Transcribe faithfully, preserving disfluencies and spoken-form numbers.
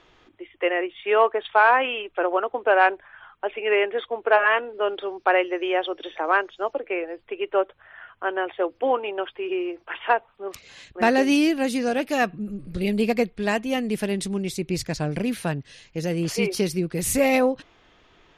dissetena edició que es fa, i, però bueno, compraran, els ingredients es compraran doncs, un parell de dies o tres abans, no? Perquè estigui tot en el seu punt i no estigui passat. No? Val a dir, regidora, que podríem dir que aquest plat hi ha en diferents municipis que se'l rifen. És a dir, sí. Sitges diu que és seu.